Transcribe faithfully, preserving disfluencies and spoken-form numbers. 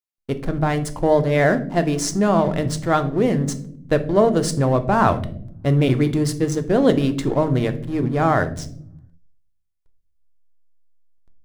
It combines cold air, heavy snow, and strong winds that blow the snow about and may reduce visibility to only a few yards.